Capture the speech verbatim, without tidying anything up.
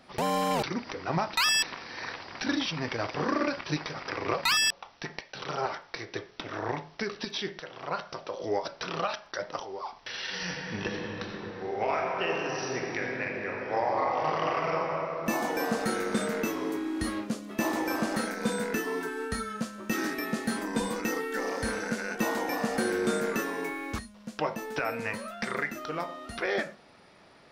Rukenama. Trishnekra prr trikra. Tik trak te prr tirtik rakata ho trakata ho. What is it in your heart? Potane krikla pen.